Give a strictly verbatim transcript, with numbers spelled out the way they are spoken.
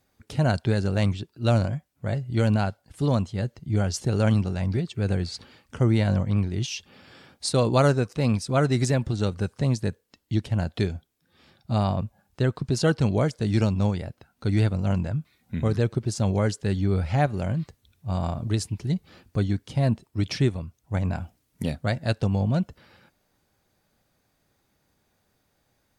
cannot do as a language learner, right? You're not fluent yet. You are still learning the language, whether it's Korean or English. So what are the things, what are the examples of the things that you cannot do? Um, there could be certain words that you don't know yet because you haven't learned them. Mm-hmm. Or there could be some words that you have learned uh, recently, but you can't retrieve them right now. Yeah. Right? At the moment.